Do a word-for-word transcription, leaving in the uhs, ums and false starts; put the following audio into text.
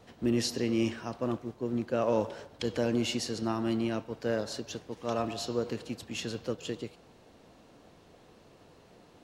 ministryni a pana plukovníka o detailnější seznámení a poté asi předpokládám, že se budete chtít spíše zeptat při těch